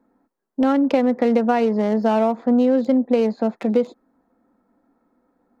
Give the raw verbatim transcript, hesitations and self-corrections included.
Non chemical devices are often used in place of traditional